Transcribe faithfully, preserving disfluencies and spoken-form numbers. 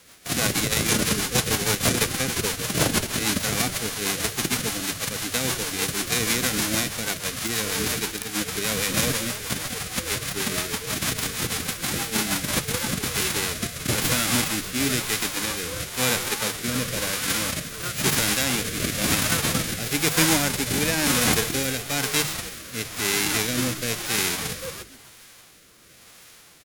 Y hay otro profesor experto en trabajos de este tipo con discapacitados, porque ustedes vieron, no es para cualquiera, obviamente que se tengan cuidados enormes. Este, son este, personas muy sensibles que hay que tener todas las precauciones para que no sufran daño físicamente. Así que fuimos articulando entre todas las partes este, y llegamos a este